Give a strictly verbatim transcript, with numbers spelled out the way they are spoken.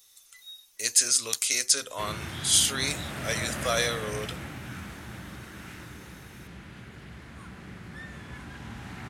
It is located on Sri Ayutthaya Road.